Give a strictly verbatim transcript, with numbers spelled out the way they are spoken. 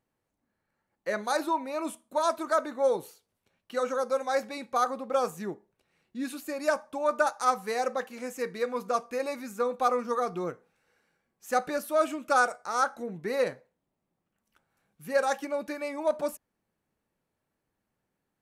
É mais ou menos quatro Gabigols, que é o jogador mais bem pago do Brasil. Isso seria toda a verba que recebemos da televisão para um jogador. Se a pessoa juntar A com B, verá que não tem nenhuma possibilidade.